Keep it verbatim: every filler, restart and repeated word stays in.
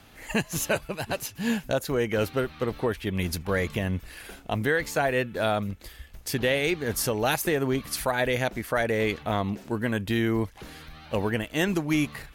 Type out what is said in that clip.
So that's that's the way it goes. But but of course, Jim needs a break, and I'm very excited. Um, today, it's the last day of the week. It's Friday. Happy Friday. Um, we're gonna do. Uh, we're gonna end the week